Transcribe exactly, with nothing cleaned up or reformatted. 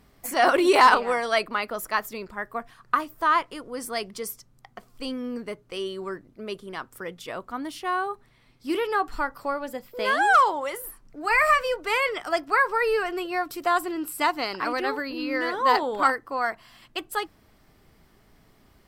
So, yeah, yeah, where, like, Michael Scott's doing parkour. I thought it was, like, just a thing that they were making up for a joke on the show. You didn't know parkour was a thing? No. Is, where have you been? Like, where were you in the year of two thousand seven or I whatever year know. that parkour? It's like